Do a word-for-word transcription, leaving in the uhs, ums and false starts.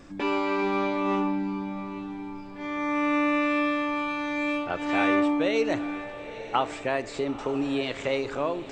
Wat ga je spelen? Afscheidssymfonie in G groot?